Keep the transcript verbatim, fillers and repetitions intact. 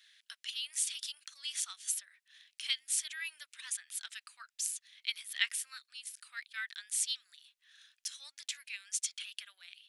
A painstaking police officer, considering the presence of a corpse in His Excellency's courtyard unseemly, told the dragoons to take it away.